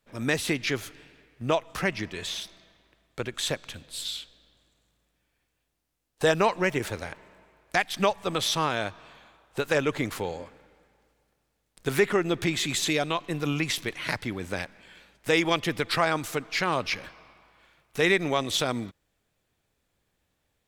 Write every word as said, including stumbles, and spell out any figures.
a message of not prejudice, but acceptance. They're not ready for that. That's not the Messiah that they're looking for. The vicar and the P C C are not in the least bit happy with that. They wanted the triumphant charger. They didn't want some